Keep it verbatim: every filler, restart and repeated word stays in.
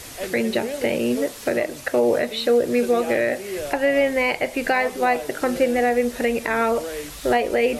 friend Justine, so that's cool if she'll let me vlog her. Other than that, if you guys like the content that I've been putting out lately,